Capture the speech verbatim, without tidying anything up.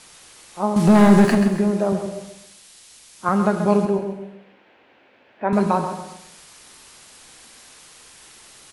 اه ده ده كان جامد أوي. عندك برضو تعمل بعد